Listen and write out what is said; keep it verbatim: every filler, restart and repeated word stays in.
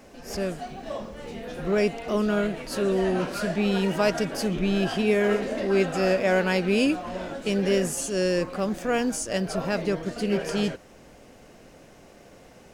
It's a great honor to to be invited to be here with uh, R N I B in this uh, conference and to have the opportunity